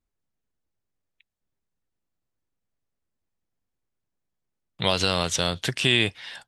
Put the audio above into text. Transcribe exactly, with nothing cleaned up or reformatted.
맞아, 맞아. 특히